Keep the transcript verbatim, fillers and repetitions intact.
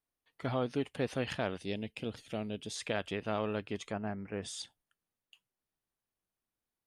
Cyhoeddwyd pethau cherddi yn y cylchgrawn y dysgiadydd a olygid gan Emrys.